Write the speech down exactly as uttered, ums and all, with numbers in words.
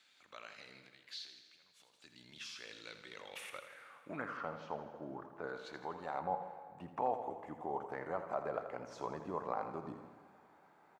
Barbara Hendricks, il pianoforte di Michel Béroff. Una chanson courte, se vogliamo, di poco più corta in realtà della canzone di Orlando di